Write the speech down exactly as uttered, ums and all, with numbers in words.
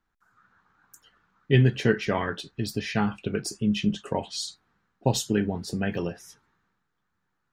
In the churchyard is the shaft of its ancient cross, possibly once a megalith.